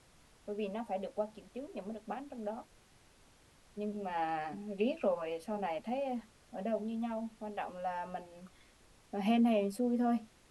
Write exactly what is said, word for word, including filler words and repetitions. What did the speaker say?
bởi vì nó phải được qua kiểm chứng thì mới được bán trong đó. Nhưng mà riết rồi sau này thấy ở đâu như nhau, quan trọng là mình hên hay xui thôi.